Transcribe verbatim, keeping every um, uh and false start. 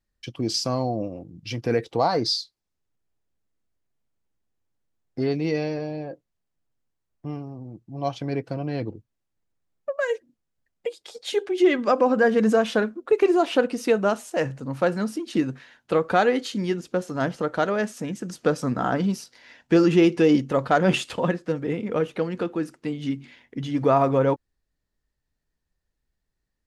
instituição de intelectuais, ele é um, um norte-americano negro. E que tipo de abordagem eles acharam? Por que que eles acharam que isso ia dar certo? Não faz nenhum sentido. Trocaram a etnia dos personagens, trocaram a essência dos personagens. Pelo jeito aí, trocaram a história também. Eu acho que a única coisa que tem de, de igual agora é o